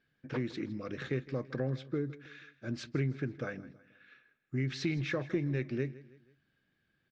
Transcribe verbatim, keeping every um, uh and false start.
trees in Marigetla, Transburg, and Springfontein. We've seen shocking neglect